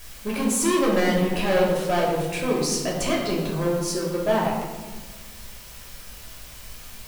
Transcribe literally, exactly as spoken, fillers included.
We can see the man who carried the flag of truce attempting to hold Silva back.